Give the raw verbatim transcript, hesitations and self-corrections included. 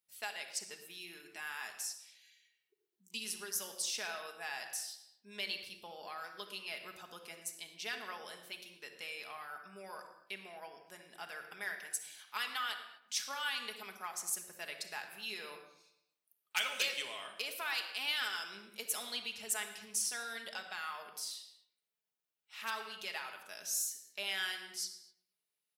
sympathetic to the view that these results show that many people are looking at Republicans in general and thinking that they are more immoral than other Americans. I'm not trying to come across as sympathetic to that view. I don't think if, you are. If I am, it's only because I'm concerned about how we get out of this. And